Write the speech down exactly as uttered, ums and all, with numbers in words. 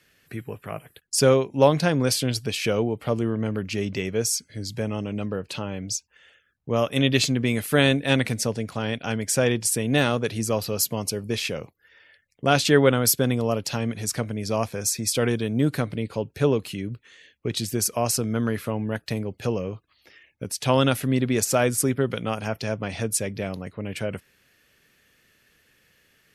people with product. So longtime listeners of the show will probably remember Jay Davis, who's been on a number of times. Well, in addition to being a friend and a consulting client, I'm excited to say now that he's also a sponsor of this show. Last year, when I was spending a lot of time at his company's office, he started a new company called PillowCube, which is this awesome memory foam rectangle pillow that's tall enough for me to be a side sleeper, but not have to have my head sag down like when I try to